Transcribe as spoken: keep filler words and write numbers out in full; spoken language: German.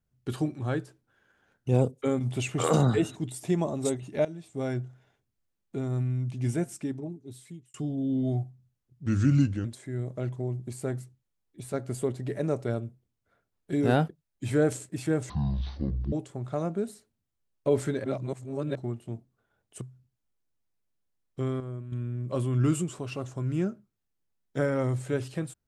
Betrunkenheit. Ja. Ähm, das spricht ein echt gutes Thema an, sage ich ehrlich, weil ähm, die Gesetzgebung ist viel zu bewilligend für Alkohol. Ich sag's, ich sag, das sollte geändert werden. Äh, Ja? Ich wäre ich wär für ein Verbot von Cannabis, aber für eine Änderung von Alkohol so. Zu, ähm, also ein Lösungsvorschlag von mir. Äh, vielleicht kennst